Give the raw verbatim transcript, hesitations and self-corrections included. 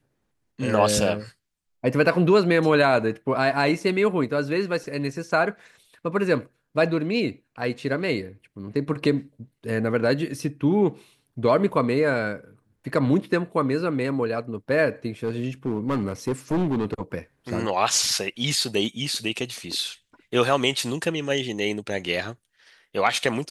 Nossa, Aí tu vai estar com duas meias molhadas, tipo, aí, aí sim é meio ruim. Então, às vezes vai ser, é necessário. Mas, por exemplo, vai dormir, aí tira a meia. Tipo, não tem porquê. É, na verdade, se tu dorme com a meia, fica muito tempo com a mesma meia molhada no pé, tem chance de, tipo, mano, nascer fungo no teu pé, sabe? nossa, isso daí, isso daí que é difícil. Eu realmente nunca me imaginei indo pra guerra. Eu acho que é muito